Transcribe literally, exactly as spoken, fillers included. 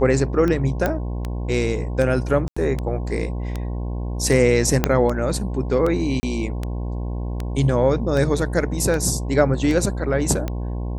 por ese problemita, eh, Donald Trump eh, como que se, se enrabonó, se emputó y, y no, no dejó sacar visas. Digamos, yo iba a sacar la visa